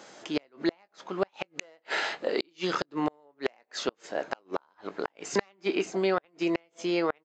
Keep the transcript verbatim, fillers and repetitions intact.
كيالو بالعكس كل واحد يجي يخدمو بالعكس. شوف طلع البلايص، انا عندي اسمي وعندي ناسي وعندي